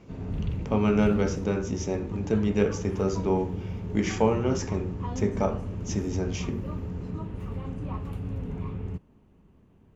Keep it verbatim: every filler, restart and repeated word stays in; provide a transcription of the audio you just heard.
Permanent residence is an intermediate status though which foreigners can take up citizenship